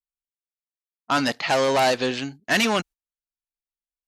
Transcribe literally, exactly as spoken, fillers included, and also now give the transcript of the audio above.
on the television. Anyone